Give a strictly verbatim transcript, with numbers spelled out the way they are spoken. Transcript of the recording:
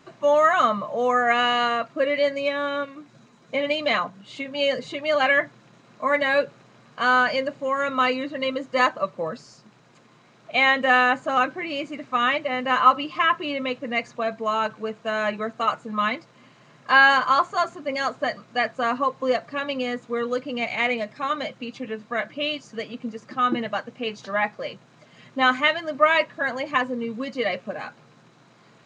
forum or uh, put it in the um in an email. Shoot me shoot me a letter or a note uh, in the forum. My username is Death, of course, and uh, so I'm pretty easy to find, and uh, I'll be happy to make the next web blog with uh, your thoughts in mind. Uh, also, something else that that's uh, hopefully upcoming is we're looking at adding a comment feature to the front page so that you can just comment about the page directly. Now, Heavenly Bride currently has a new widget I put up.